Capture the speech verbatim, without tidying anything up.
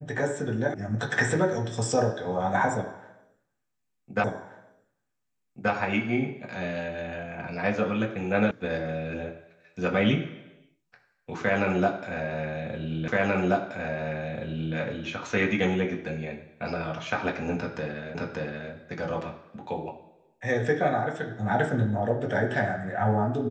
تكسب اللعب، يعني ممكن تكسبك او تخسرك او على حسب. ده ده حقيقي. آه انا عايز اقول لك ان انا زمايلي، وفعلا لا آه ال- فعلا لا آه ال- الشخصيه دي جميله جدا، يعني انا ارشح لك ان انت ت- انت ت- تجربها بقوه. هي الفكره، انا عارف انا عارف ان المهارات بتاعتها يعني او عنده